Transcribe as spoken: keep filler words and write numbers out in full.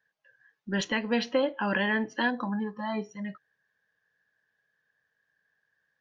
Besteak beste, Aurrerantzean Komunitatea izeneko.